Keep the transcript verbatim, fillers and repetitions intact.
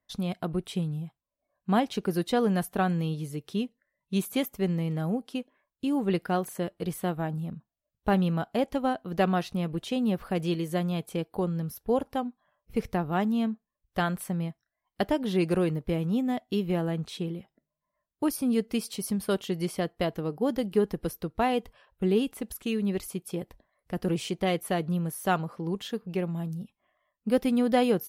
обучение. Мальчик изучал иностранные языки, естественные науки и увлекался рисованием. Помимо этого, в домашнее обучение входили занятия конным спортом, фехтованием, танцами, а также игрой на пианино и виолончели. Осенью тысяча семьсот шестьдесят пятого года Гёте поступает в Лейпцигский университет, который считается одним из самых лучших в Германии. Гёте не удается